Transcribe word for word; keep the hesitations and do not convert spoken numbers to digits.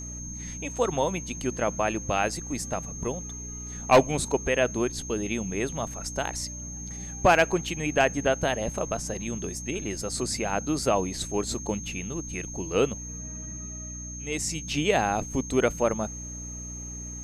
Informou-me de que o trabalho básico estava pronto. Alguns cooperadores poderiam mesmo afastar-se. Para a continuidade da tarefa, bastariam dois deles, associados ao esforço contínuo de Herculano. Nesse dia, a futura forma